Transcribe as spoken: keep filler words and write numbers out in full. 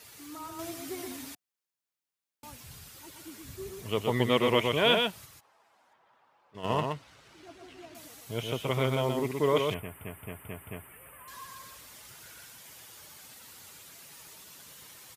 Że pomidor rośnie? No. Jeszcze trochę na ogródku rośnie. Nie, nie, nie, nie.